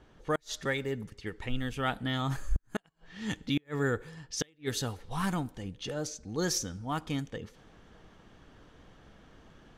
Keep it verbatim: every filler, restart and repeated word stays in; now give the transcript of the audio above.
frustrated with your painters right now? Do you ever say to yourself, why don't they just listen? Why can't they